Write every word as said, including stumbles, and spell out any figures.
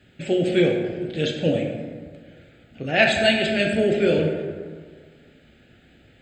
fulfilled at this point. The last thing that's been fulfilled